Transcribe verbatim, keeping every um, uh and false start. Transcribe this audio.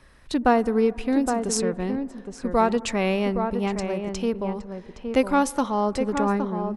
By the reappearance of the servant, who brought a tray and began to lay the table, they crossed the hall to the drawing room,